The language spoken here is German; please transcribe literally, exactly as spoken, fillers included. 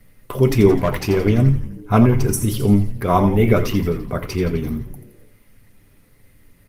Proteobakterien handelt es sich um Gram-negative Bakterien.